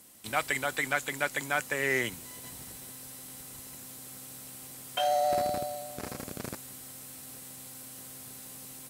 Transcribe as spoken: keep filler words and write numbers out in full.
Nothing, nothing, nothing, nothing, nothing.